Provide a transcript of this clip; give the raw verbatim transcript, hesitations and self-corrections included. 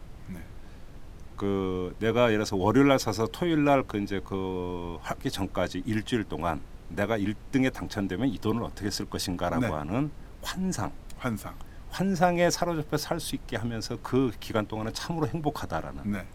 네. 그 내가 예를 들어서 월요일 날 사서 토요일 날 그 이제 그 하기 전까지 일주일 동안 내가 일 등에 당첨되면 이 돈을 어떻게 쓸 것인가라고 네. 하는 환상. 환상. 환상에 사로잡혀 살 수 있게 하면서 그 기간 동안은 참으로 행복하다라는. 네.